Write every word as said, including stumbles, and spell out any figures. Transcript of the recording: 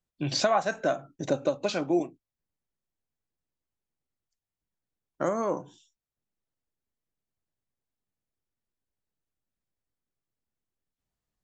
انت سبعة ستة انت تلتاشر جون. اه